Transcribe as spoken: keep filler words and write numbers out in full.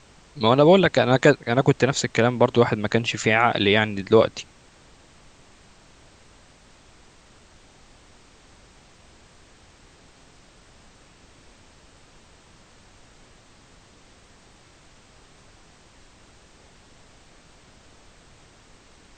ما انا بقول لك، انا ك... انا كنت نفس الكلام برضو، واحد ما كانش فيه عقل يعني دلوقتي.